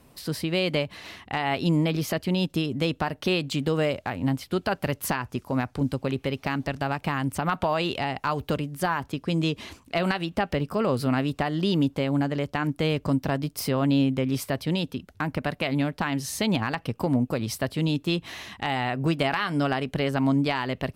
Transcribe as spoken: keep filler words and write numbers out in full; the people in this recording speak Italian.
Si vede eh, in, negli Stati Uniti dei parcheggi dove eh, innanzitutto attrezzati come appunto quelli per i camper da vacanza, ma poi eh, autorizzati, quindi è una vita pericolosa, una vita al limite, una delle tante contraddizioni degli Stati Uniti, anche perché il New York Times segnala che comunque gli Stati Uniti eh, guideranno la ripresa mondiale, perché